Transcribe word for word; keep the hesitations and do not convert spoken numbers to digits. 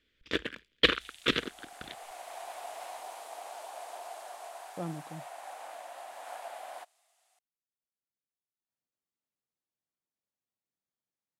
فاهمك آه.